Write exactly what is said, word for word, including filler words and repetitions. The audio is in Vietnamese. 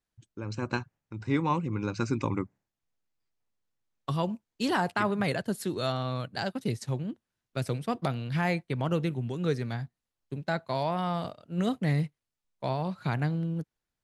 Làm sao ta? Mình thiếu máu thì mình làm sao sinh tồn được? Ờ, không, ý là tao với mày đã thật sự ờ, đã có thể sống và sống sót bằng hai cái món đầu tiên của mỗi người rồi mà. Chúng ta có nước này, có khả năng